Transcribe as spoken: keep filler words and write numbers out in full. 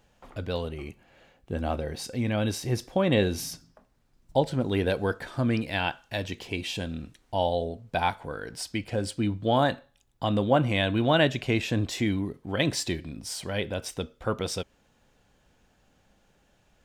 ability than others. You know, and his, his point is ultimately that we're coming at education all backwards, because we want, on the one hand, we want education to rank students, right? That's the purpose of